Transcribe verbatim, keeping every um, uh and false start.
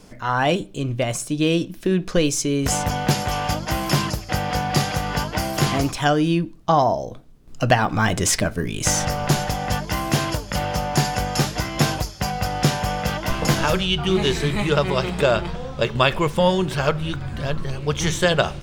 I investigate food places and tell you all about my discoveries. How do you do this? You have like uh, like microphones? How do you? How, what's your setup?